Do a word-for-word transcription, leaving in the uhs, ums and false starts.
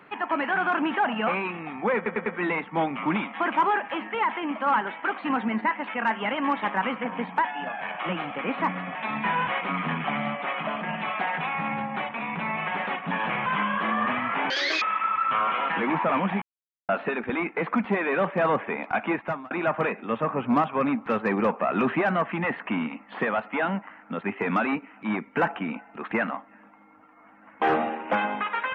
Comedor o dormitorio. En Muebles Moncuní. Por favor, esté atento a los próximos mensajes que radiaremos a través de este espacio. ¿Le interesa? ¿Le gusta la música? A ser feliz, escuche de doce a doce. Aquí está Marie Laforêt, los ojos más bonitos de Europa. Luciano Fineschi, Sebastián, nos dice Marie, y Plaki, Luciano.